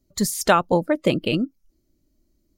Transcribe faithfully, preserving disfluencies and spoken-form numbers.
to stop overthinking,